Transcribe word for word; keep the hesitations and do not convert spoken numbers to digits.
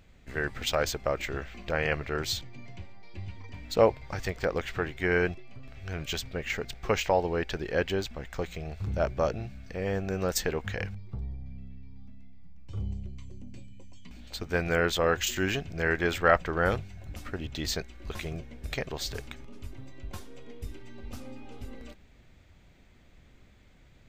very precise about your diameters. So I think that looks pretty good. I'm going to just make sure it's pushed all the way to the edges by clicking that button, and then let's hit OK. So then there's our extrusion, and there it is wrapped around. Pretty decent looking candlestick.